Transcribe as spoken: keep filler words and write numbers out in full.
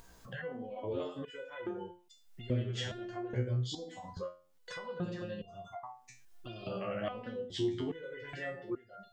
但是我我的同学他有比较有钱的，他们这边租房子，他们的条件就很好，呃，然后这个租独立的卫生间、独立的